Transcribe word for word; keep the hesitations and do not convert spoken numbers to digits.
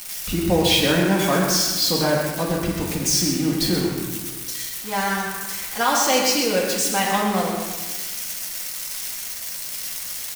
people sharing their hearts so that other people can see you too. Yeah, and I'll say too, just my own little